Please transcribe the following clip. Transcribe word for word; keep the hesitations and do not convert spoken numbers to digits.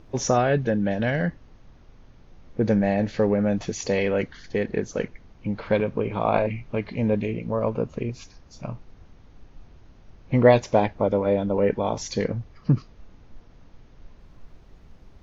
side than men are. The demand for women to stay like fit is like incredibly high, like in the dating world at least. So congrats back, by the way, on the weight loss too.